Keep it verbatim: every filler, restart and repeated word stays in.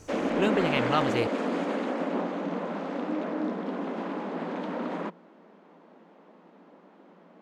เรื่องเป็นยังไงมึงเล่ามาสิ